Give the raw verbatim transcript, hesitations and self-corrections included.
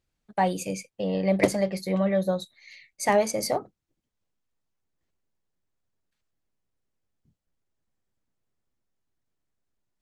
países, eh, la empresa en la que estuvimos los dos. ¿Sabes eso?